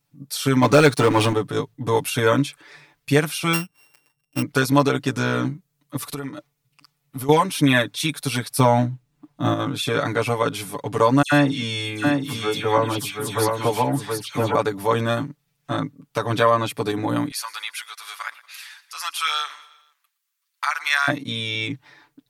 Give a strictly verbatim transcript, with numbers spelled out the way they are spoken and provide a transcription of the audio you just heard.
trzy modele, które można by było przyjąć. Pierwszy to jest model, kiedy, w którym wyłącznie ci, którzy chcą się angażować w obronę i, i w działalność wojskową, w wypadek wojny, taką działalność podejmują i są do niej przygotowywani. To znaczy armia i